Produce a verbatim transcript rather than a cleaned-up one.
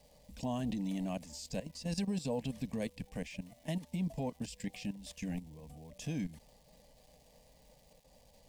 declined in the United States as a result of the Great Depression and import restrictions during World War Two.